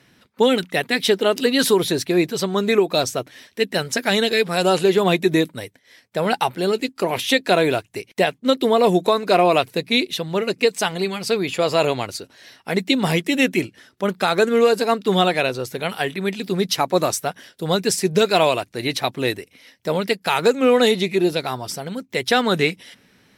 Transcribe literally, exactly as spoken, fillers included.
पण त्या त्या क्षेत्रातले जे सोर्सेस किंवा इथं संबंधी लोक असतात ते त्यांचा काही ना काही फायदा असल्याशिवाय माहिती देत नाहीत. त्यामुळे आपल्याला ती क्रॉस चेक करावी लागते. त्यातनं तुम्हाला हुक ऑन करावं लागतं की शंभर टक्के चांगली माणसं, विश्वासार्ह माणसं, आणि ती माहिती देतील पण कागद मिळवायचं काम तुम्हाला करायचं असतं. कारण अल्टिमेटली तुम्ही छापत असता, तुम्हाला ते सिद्ध करावं लागतं जे छापलंय ते. त्यामुळे ते कागद मिळवणं हे जिकिरीचं काम असतं. आणि मग त्याच्यामध्ये